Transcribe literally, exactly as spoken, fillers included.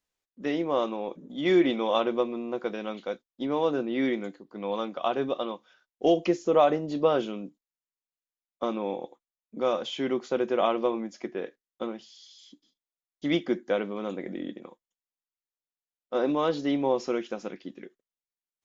で、今、あの、ユーリのアルバムの中で、なんか、今までのユーリの曲の、なんか、アルバ、あの、オーケストラアレンジバージョン、あの、が収録されてるアルバム見つけて、あの、ひ響くってアルバムなんだけど、ユーリの。あ、マジで今はそれをひたすら聴いてる。